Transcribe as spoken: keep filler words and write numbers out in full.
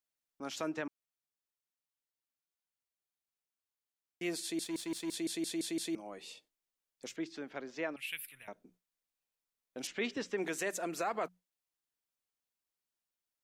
nonostante euch. Er spricht zu den Pharisäern und Schriftgelehrten. Dann spricht es dem Gesetz am Sabbat.